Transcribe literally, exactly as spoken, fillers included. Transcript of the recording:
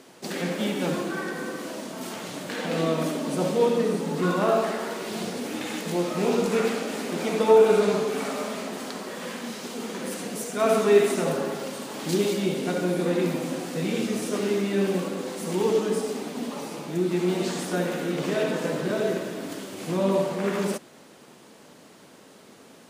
какие-то э, заботы, дела. Вот, может быть, каким-то образом сказывается некий, как мы говорим, кризис современный, сложность, люди меньше стали приезжать и так далее. Но можно